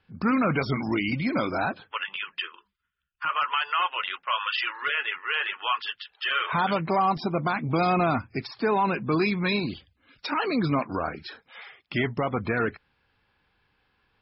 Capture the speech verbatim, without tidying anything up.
Bruno doesn't read, you know that. What did you do? How about my novel you promised you really, really wanted to do? Have a glance at the back burner. It's still on it, believe me. Timing's not right. Give Brother Derek